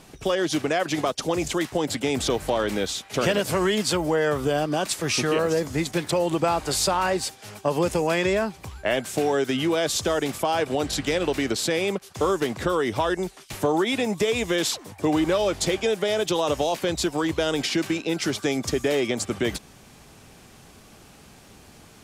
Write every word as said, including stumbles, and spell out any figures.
players who've been averaging about twenty-three points a game so far in this tournament. Kenneth Faried's aware of them, that's for sure. Yes. He's been told about the size of Lithuania. And for the U S starting five, once again, it'll be the same. Irving, Curry, Harden, Faried, and Davis, who we know have taken advantage. A lot of offensive rebounding, should be interesting today against the Big